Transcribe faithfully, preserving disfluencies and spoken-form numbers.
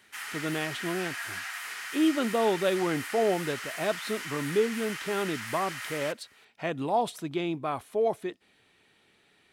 for the national anthem, even though they were informed that the absent Vermilion County Bobcats had lost the game by forfeit.